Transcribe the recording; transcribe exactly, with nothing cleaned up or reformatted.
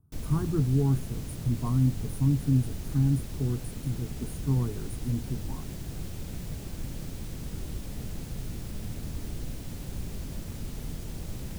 Hybrid warships combined the functions of transports and of destroyers into one.